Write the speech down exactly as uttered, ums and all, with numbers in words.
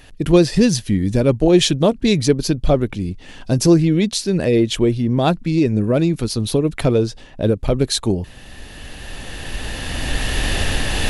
It was his view that a boy should not be exhibited publicly until he reached an age where he might be in the running for some sort of colours at a public school.